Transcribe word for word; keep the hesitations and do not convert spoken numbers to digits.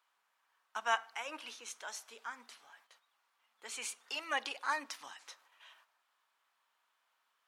Aber eigentlich ist das die Antwort. Das ist immer die Antwort.